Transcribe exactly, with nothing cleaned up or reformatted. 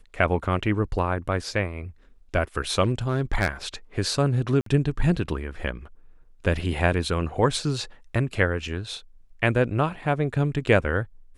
Cavalcanti replied by saying that for some time past his son had lived independently of him, that he had his own horses and carriages, and that not having come together,